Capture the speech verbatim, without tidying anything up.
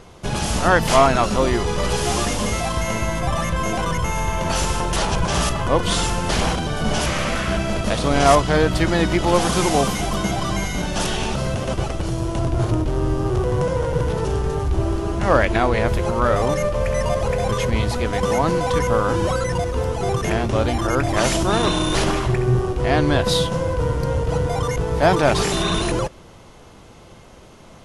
Alright, fine, I'll tell you. Oops. Actually, I allocated too many people over to the wolf. Alright, now we have to grow, which means giving one to her, and letting her cast grow. And miss. Fantastic.